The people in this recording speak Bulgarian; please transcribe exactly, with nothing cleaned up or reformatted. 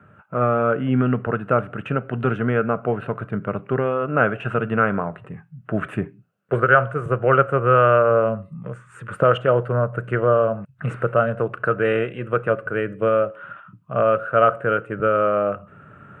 а, и именно поради тази причина поддържаме една по-висока температура, най-вече заради най-малките пловци. Поздравявам те за волята да си поставяш тялото на такива изпитанията, откъде идва тя, откъде идва а, характерът и да